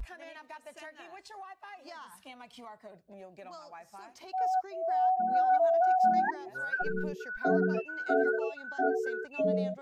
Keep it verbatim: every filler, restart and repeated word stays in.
come in, I've got the turkey. That. What's your Wi-Fi? Yeah. You scan my Q R code and you'll get well, on my Wi-Fi. So take a screen grab. We all know how to take screen grabs, right? You push your power button and your volume button. Same thing on an Android.